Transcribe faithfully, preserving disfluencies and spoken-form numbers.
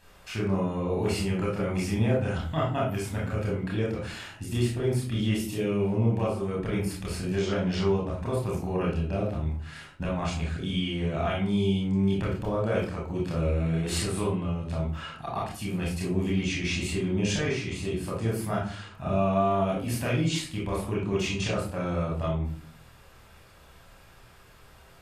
Осенью готовим к зиме, да, весной готовим к лету. Здесь, в принципе, есть ну, базовые принципы содержания животных просто в городе, да, там, домашних, и они не предполагают какую-то сезонную там активность, увеличивающуюся или уменьшающуюся, и, соответственно, исторически, поскольку очень часто там